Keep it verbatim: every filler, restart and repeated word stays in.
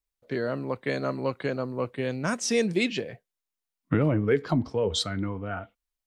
Here, I'm looking, I'm looking, I'm looking. Not seeing V J. Really? They've come close. I know that.